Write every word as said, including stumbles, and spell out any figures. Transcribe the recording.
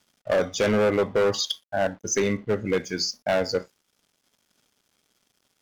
uh, General Oberst had the same privileges as a